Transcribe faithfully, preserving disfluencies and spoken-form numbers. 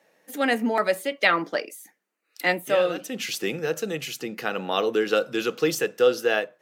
This one is more of a sit-down place. And so yeah, that's interesting. That's an interesting kind of model. There's a there's a place that does that